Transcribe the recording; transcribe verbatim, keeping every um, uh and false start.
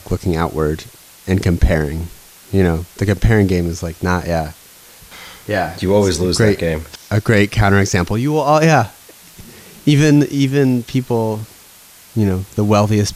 looking outward and comparing. You know, the comparing game is like not, yeah. Yeah. You always lose great, that game. A great counterexample. You will, oh, yeah. Even, even people, you know, the wealthiest